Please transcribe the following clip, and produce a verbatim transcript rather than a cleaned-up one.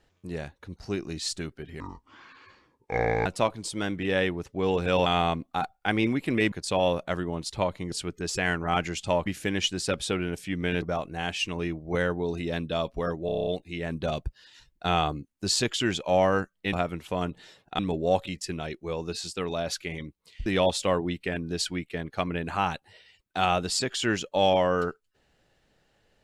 Yeah, completely stupid here. Uh, talking some N B A with Will Hill. Um, I, I mean, we can maybe it's all everyone's talking with this Aaron Rodgers talk. We finish this episode in a few minutes about nationally, where will he end up? Where won't he end up? Um, the Sixers are in having fun on Milwaukee tonight, Will. This is their last game. The All-Star weekend this weekend coming in hot. Uh, the Sixers are